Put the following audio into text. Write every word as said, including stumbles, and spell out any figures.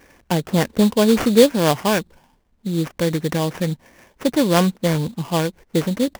I can't think why he should give her a harp, mused Bertie Godolphin. Such a rum thing, a harp, isn't it?